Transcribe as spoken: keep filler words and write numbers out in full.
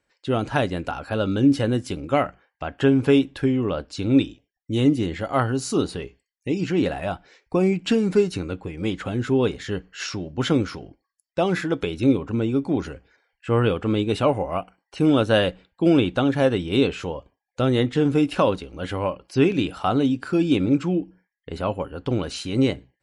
就让太监打开了门前的井盖，把珍妃推入了井里，年仅是二十四岁。一直以来啊，关于珍妃井的鬼魅传说也是数不胜数。当时的北京有这么一个故事，说是有这么一个小伙听了在宫里当差的爷爷说，当年珍妃跳井的时候嘴里含了一颗夜明珠，这小伙就动了邪念，